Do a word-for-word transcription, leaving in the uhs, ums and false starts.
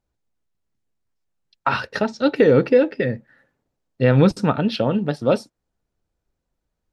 Ach, krass, okay, okay, okay. Ja, muss mal anschauen. Weißt du was?